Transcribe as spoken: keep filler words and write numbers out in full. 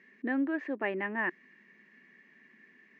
नों गोसो बायनाङा।